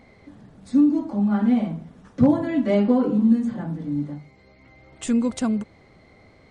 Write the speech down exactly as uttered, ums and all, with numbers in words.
중국 공안에 돈을 내고 있는 사람들입니다. 중국 정부